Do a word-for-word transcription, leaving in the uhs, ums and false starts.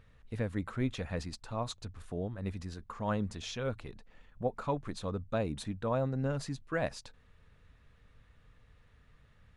If every creature has his task to perform, and if it is a crime to shirk it, what culprits are the babes who die on the nurse's breast?